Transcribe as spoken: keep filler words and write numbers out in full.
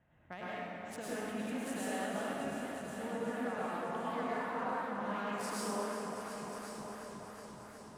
Right? So when Jesus says, Lord God, all your heart, mind, soul,